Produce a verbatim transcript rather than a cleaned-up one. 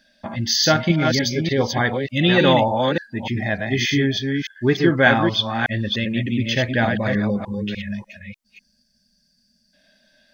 and sucking against the tailpipe any at all that you have issues with your valves and that they need to be checked out by your local mechanic.